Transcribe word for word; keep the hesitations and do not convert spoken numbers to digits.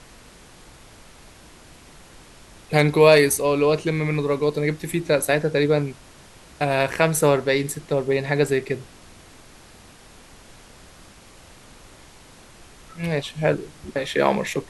كان كويس، اه اللي هو تلم منه درجات. انا جبت فيه تا- ساعتها تقريبا آه خمسة وأربعين ستة وأربعين حاجة زي كده. ماشي حلو. ماشي يا عمر، شكرا.